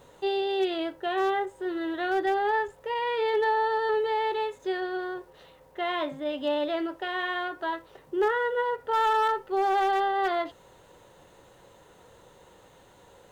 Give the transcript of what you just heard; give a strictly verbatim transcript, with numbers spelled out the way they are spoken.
Krasnorodoskaya numeresu Kazegelem kapa Mama papa